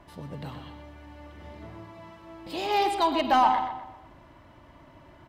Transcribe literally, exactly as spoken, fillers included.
for the dawn. Yeah, it's gonna get dark.